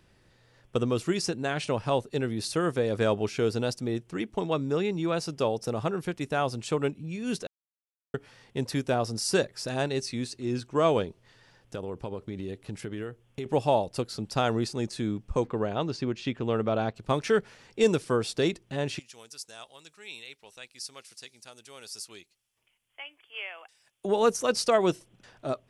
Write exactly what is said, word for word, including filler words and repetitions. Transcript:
But the most recent National Health Interview Survey available shows an estimated three point one million U S adults and one hundred fifty thousand children used in two thousand six, and its use is growing. Delaware Public Media contributor April Hall took some time recently to poke around to see what she could learn about acupuncture in the first state, and she joins us now on The Green. April, thank you so much for taking time to join us this week. Thank you. Well, let's let's start with uh,